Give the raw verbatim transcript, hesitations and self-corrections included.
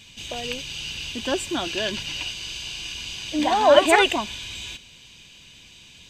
Buddy. It does smell good. No, yeah, it's like...